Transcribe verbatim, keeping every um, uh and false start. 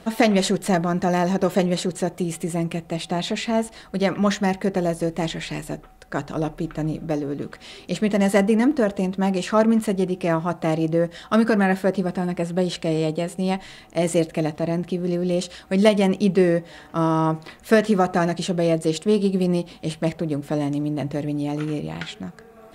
A Fenyves utcában található Fenyves utca tíz tizenkettes társasház, ugye most már kötelező társasházat alapítani belőlük. És miután ez eddig nem történt meg, és harmincegyedike a határidő, amikor már a földhivatalnak ezt be is kell jegyeznie, ezért kellett a rendkívüli ülés, hogy legyen idő a földhivatalnak is a bejegyzést végigvinni, és meg tudjunk felelni minden törvényi előírásnak.